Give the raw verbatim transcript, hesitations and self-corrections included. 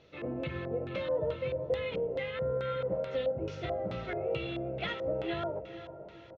You gotta be safe now to be set free. Got to know.